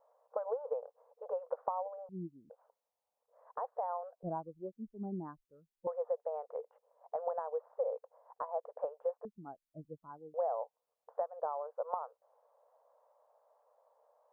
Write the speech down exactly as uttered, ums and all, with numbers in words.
For leaving, he gave the following reasons. I found that I was working for my master for his advantage, and when I was sick, I had to pay just as much as if I were well, seven dollars a month.